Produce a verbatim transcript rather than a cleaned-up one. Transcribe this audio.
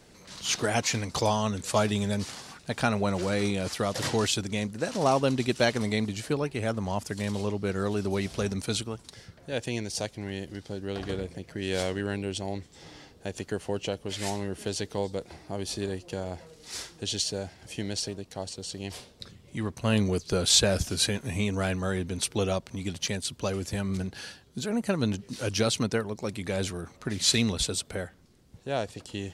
scratching and clawing and fighting, and then that kind of went away uh, throughout the course of the game. Did that allow them to get back in the game? Did you feel like you had them off their game a little bit early, the way you played them physically? Yeah, I think in the second we, we played really good. I think we uh, we were in their zone. I think our forecheck was going. We were physical, but obviously like uh, there's just a few mistakes that cost us the game. You were playing with uh, Seth, as he and Ryan Murray had been split up, and you get a chance to play with him. And was there any kind of an adjustment there? It looked like you guys were pretty seamless as a pair. Yeah, I think he